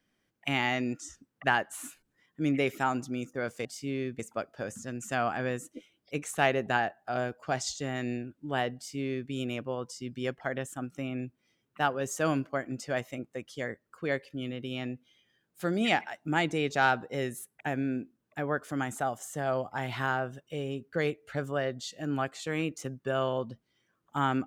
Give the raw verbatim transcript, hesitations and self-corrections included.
And that's, I mean, they found me through a Facebook post. And so I was excited that a question led to being able to be a part of something that was so important to, I think, the queer, queer community. And for me, my day job is I'm I work for myself. So I have a great privilege and luxury to build um,